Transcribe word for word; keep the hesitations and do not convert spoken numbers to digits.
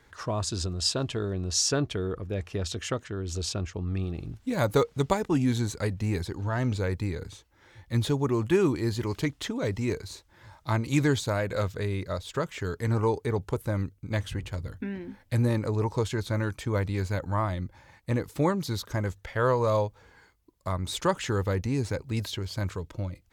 crosses in the center, and the center of that chiastic structure is the central meaning. Yeah, the, the Bible uses ideas. It rhymes ideas. And so what it'll do is it'll take two ideas on either side of a, a structure, and it'll it'll put them next to each other. Mm. And then a little closer to the center, two ideas that rhyme. And it forms this kind of parallel um, structure of ideas that leads to a central point.